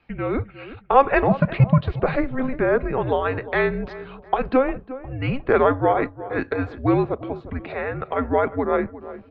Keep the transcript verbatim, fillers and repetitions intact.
You know, um, and also people just behave really badly online, and I don't need that. I write as well as I possibly can. I write what I